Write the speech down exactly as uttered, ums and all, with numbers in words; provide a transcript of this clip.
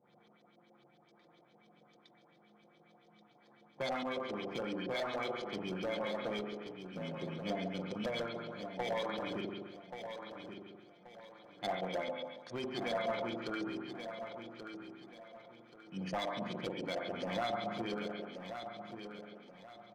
Downloads will tell you downloads to the downloads to the with the download with the in talking to take you back to the